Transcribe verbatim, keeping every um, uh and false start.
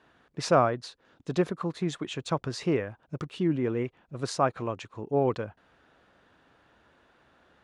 Besides, the difficulties which are top us here are peculiarly of a psychological order.